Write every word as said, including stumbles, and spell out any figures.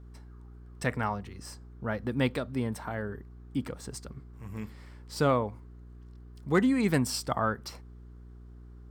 technologies, right, that make up the entire ecosystem. Mm-hmm. So where do you even start